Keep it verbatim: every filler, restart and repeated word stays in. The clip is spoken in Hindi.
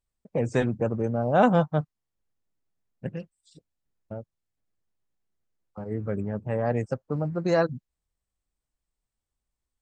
ऐसे भी कर देना यार। भाई बढ़िया था यार ये सब तो, मतलब यार।